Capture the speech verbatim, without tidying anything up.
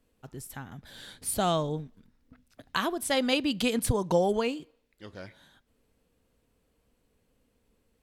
at this time. So I would say maybe get into a goal weight. Okay.